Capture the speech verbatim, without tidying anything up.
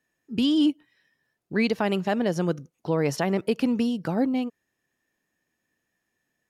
be redefining feminism with Gloria Steinem. It can be gardening.